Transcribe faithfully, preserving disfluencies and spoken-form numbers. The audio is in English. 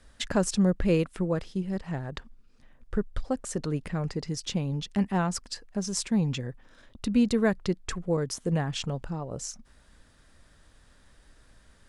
The customer paid for what he had had, perplexedly counted his change, and asked, as a stranger, to be directed towards the National Palace.